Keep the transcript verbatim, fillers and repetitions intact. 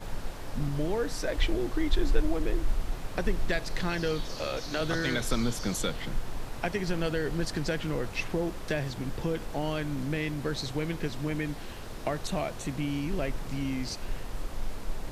more sexual creatures than women. I think that's kind of uh, another. I think that's a misconception. I think it's another misconception or a trope that has been put on men versus women, because women are taught to be like these